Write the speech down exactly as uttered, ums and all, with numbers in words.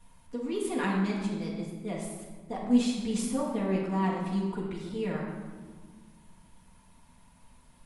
The reason I mention it is this, that we should be so very glad if you could be here.